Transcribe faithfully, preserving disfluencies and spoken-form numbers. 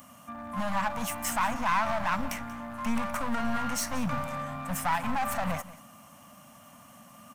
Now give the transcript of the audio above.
Da habe ich zwei Jahre lang Bildkolumnen geschrieben. Das war immer verlässlich.